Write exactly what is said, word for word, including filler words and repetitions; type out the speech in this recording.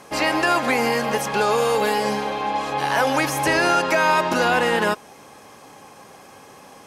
In the wind that's blowing, and we've still got blood in our